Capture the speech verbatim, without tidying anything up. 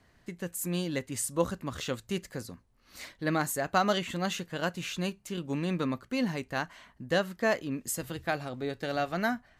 את עצמי לתסבוכת מחשבתית כזו. למעשה, הפעם הראשונה שקראתי שני תרגומים במקביל הייתה דווקא עם ספר קל הרבה יותר להבנה,